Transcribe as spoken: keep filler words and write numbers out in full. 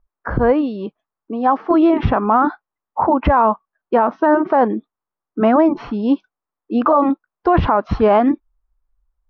可以，你要复印什么？护照要三份。没问题。一共多少钱？